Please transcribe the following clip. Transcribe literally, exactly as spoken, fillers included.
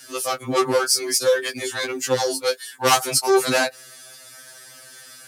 the fucking woodworks and we started getting these random trolls, but Rockland's cool for that.